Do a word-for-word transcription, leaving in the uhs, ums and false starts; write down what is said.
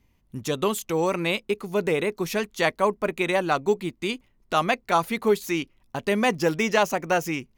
ਜਦੋਂ ਸਟੋਰ ਨੇ ਇੱਕ ਵਧੇਰੇ ਕੁਸ਼ਲ ਚੈੱਕਆਉਟ ਪ੍ਰਕਿਰਿਆ ਲਾਗੂ ਕੀਤੀ ਤਾਂ ਮੈਂ ਕਾਫ਼ੀ ਖੁਸ਼ ਸੀ ਅਤੇ ਮੈਂ ਜਲਦੀ ਜਾ ਸਕਦਾ ਸੀ।